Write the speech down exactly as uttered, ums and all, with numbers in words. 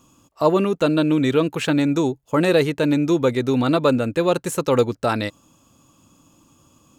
ಅವನು ತನ್ನನ್ನು ನಿರಂಕುಶನೆಂದೂ ಹೊಣೆರಹಿತನೆಂದೂ ಬಗೆದು ಮನಬಂದಂತೆ ವರ್ತಿಸತೊಡಗುತ್ತಾನೆ.